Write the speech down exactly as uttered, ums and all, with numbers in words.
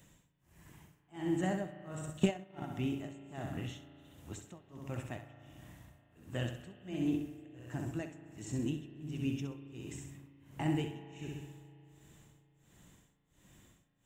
And that, of course, cannot be established with total perfection. There are too many complexities in each individual case, and they should